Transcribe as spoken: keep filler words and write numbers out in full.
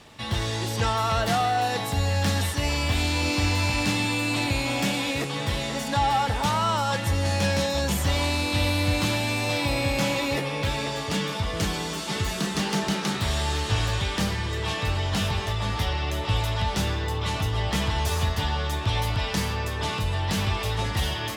It's not hard to see. It's not hard to see.